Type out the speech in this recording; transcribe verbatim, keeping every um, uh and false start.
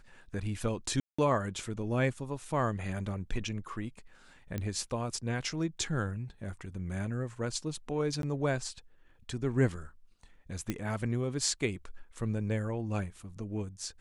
that he felt too large for the life of a farmhand on Pigeon Creek, and his thoughts naturally turned, after the manner of restless boys in the West, to the river as the avenue of escape from the narrow life of the woods.